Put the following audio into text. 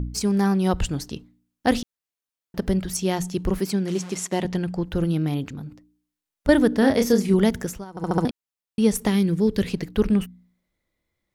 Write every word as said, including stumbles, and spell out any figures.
професионални общности, архитектурата, ентусиасти, професионалисти в сферата на културния мениджмънт. Първата е с Виолетка Славова и Мария Стайнова от архитектурно